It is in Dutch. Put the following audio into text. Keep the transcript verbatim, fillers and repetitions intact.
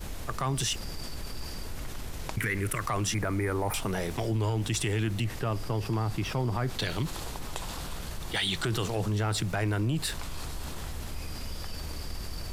accountancy. Ik weet niet of de accountancy daar meer last van heeft. Maar onderhand is die hele digitale transformatie zo'n hype-term. Ja, je kunt als organisatie bijna niet